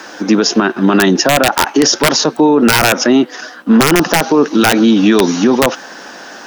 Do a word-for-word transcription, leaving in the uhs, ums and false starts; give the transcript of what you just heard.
दिवसमा मनाइन्छ र यस वर्षको नारा चाहिँ मानवताको लागि योग योग अफ